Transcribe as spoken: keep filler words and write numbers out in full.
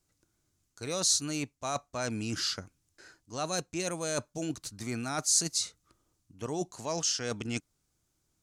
Крестный папа Миша. Глава первая, пункт двенадцать. Друг-волшебник.